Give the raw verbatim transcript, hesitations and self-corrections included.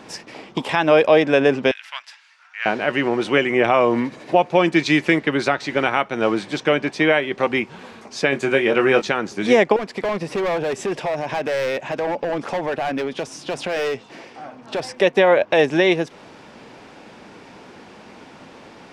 he can idle a little bit in front. Yeah, and everyone was wheeling you home. What point did you think it was actually going to happen though? Was it just going to two out? You probably sensed that you had a real chance, did you? Yeah, going to going to two out, I still thought I had a, had Owen covered, and it was just just try just get there as late as